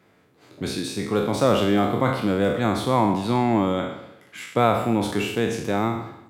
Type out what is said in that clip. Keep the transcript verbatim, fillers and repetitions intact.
Mais c'est, c'est complètement ça. J'avais eu un copain qui m'avait appelé un soir en me disant euh, « je suis pas à fond dans ce que je fais, et cetera »